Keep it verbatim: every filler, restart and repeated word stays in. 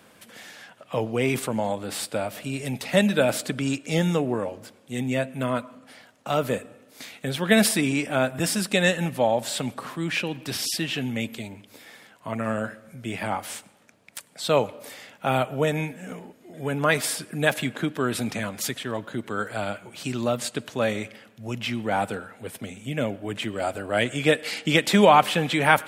away from all this stuff. He intended us to be in the world, and yet not of it. And as we're going to see, uh, this is going to involve some crucial decision-making on our behalf. So, uh, when when my nephew Cooper is in town, six-year-old Cooper, uh, he loves to play Would You Rather with me. You know Would You Rather, right? You get you get two options. You have